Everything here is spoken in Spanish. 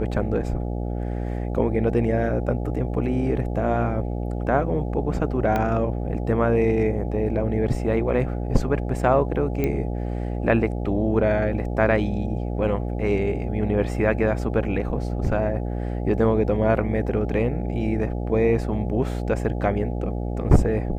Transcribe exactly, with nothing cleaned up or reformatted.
aprovechando eso. Como que no tenía tanto tiempo libre, estaba, estaba como un poco saturado. El tema de, de la universidad igual es súper pesado, creo que la lectura, el estar ahí. Bueno, eh, mi universidad queda súper lejos, o sea, yo tengo que tomar metro, tren y después un bus de acercamiento. Entonces